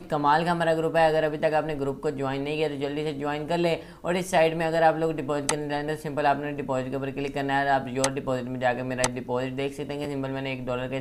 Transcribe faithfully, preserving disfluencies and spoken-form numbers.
कमाल का हमारा ग्रुप है। अगर अभी तक आपने ग्रुप को ज्वाइन नहीं किया तो जल्दी से ज्वाइन कर ले। और इस साइड में अगर आप लोग डिपॉजिट करना चाहें तो सिंपल आपने डिपॉजिट के ऊपर क्लिक करना है। आप योर डिपॉजिट में जाकर मेरा डिपॉजिट देख सकते हैं कि सिंपल मैंने एक डॉलर का